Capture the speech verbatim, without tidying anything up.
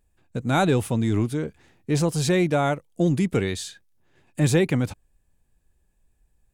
Het nadeel van die route is dat de zee daar ondieper is. En zeker met